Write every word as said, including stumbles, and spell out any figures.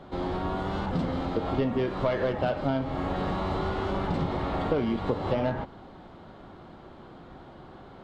But you didn't do it quite right that time. So useless, Tanner.